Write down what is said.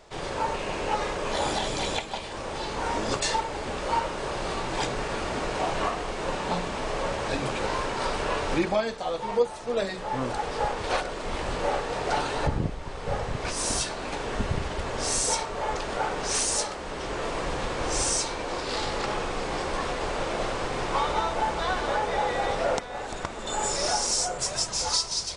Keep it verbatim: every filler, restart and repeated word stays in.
ريبايت على طول. بص فول اهي.